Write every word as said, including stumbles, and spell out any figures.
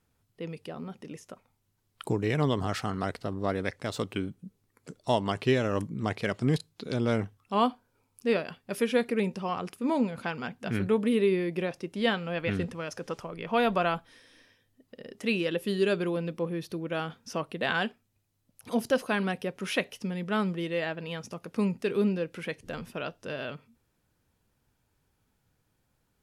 det är mycket annat i listan. Går du igenom de här stjärnmärkta varje vecka så att du avmarkerar och markerar på nytt? Eller? Ja, det gör jag. Jag försöker att inte ha allt för många stjärnmärkta. Mm. För då blir det ju grötigt igen och jag vet mm. inte vad jag ska ta tag i. Har jag bara eh, tre eller fyra beroende på hur stora saker det är. Oftast stjärnmärker jag projekt, men ibland blir det även enstaka punkter under projekten för att... Eh,